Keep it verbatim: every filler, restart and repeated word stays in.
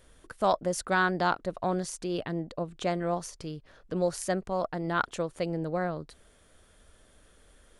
thought this grand act of honesty and of generosity the most simple and natural thing in the world.